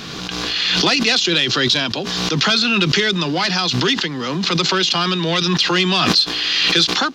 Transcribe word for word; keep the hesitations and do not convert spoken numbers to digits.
Late yesterday, for example, the president appeared in the White House briefing room for the first time in more than three months. His purpose